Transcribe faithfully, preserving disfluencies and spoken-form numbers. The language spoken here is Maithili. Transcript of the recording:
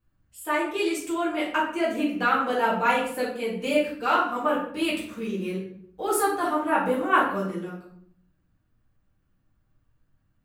साइकिल स्टोर मे अत्यधिक दाम वला बाइक सबकेँ देखि कऽ हमर पेट फूलि गेल। ओ सब तँ हमरा बेमार कऽ देलक।